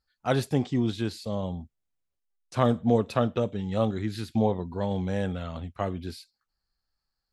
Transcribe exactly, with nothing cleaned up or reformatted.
I just think he was just um turned more turned up and younger. He's just more of a grown man now. He probably just